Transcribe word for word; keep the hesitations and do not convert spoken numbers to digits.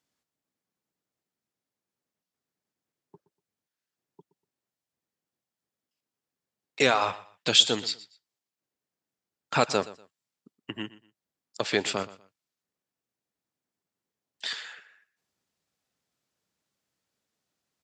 Ja, das stimmt. Hatte. Mhm. Auf jeden Fall.